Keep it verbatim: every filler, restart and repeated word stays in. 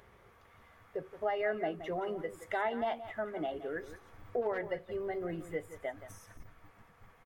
The player may join the Skynet Terminators or the Human Resistance.